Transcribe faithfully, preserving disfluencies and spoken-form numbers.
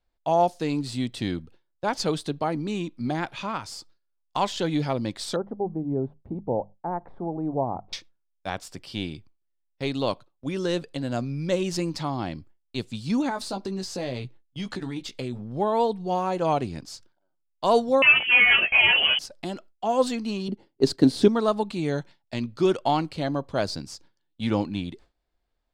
All Things YouTube. That's hosted by me, Matt Haas. I'll show you how to make searchable videos people actually watch. That's the key. Hey, look, we live in an amazing time. If you have something to say, you can reach a worldwide audience. A world and all you need is consumer level gear and good on-camera presence. You don't need